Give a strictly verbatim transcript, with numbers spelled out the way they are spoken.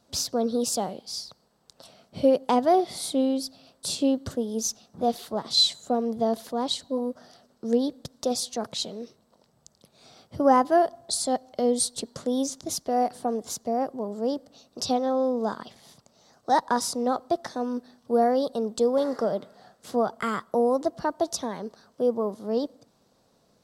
when he sows. Whoever sows to please their flesh, from the flesh will reap destruction. Whoever sows to please the Spirit, from the Spirit will reap eternal life. Let us not become weary in doing good, for at all the proper time we will reap